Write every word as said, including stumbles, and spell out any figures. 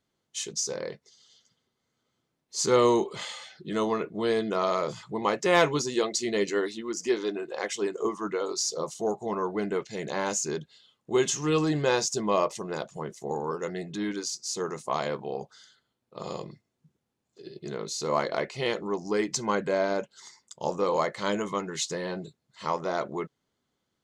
should say. So, you know, when when uh, when my dad was a young teenager, he was given an, actually an overdose of four corner window pane acid, which really messed him up from that point forward. I mean, dude is certifiable. Um, you know, so I, I can't relate to my dad, although I kind of understand how that would